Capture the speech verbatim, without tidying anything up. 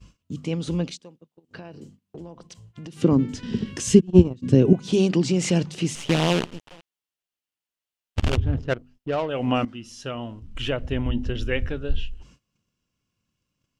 E temos uma questão para colocar logo de, de fronte, que seria esta: o que é inteligência artificial? A inteligência artificial é uma ambição que já tem muitas décadas